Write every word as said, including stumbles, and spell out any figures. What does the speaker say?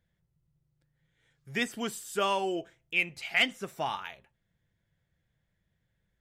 This was so intensified.